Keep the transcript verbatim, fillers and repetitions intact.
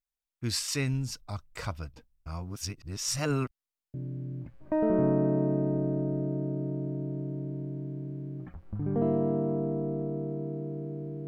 whose sins are covered. Now was it this cell?